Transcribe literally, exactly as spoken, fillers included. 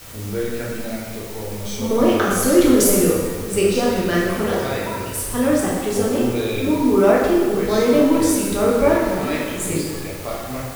un bel camminato con মই আচৰিত হৈছিলোঁ যেতিয়া বিমানখনত পিছফালৰ যাত্ৰীজনে মোৰ মূৰৰ ঠিক ওপৰেৰে মোৰ চিটৰ ওপৰত বহি থাকিছিল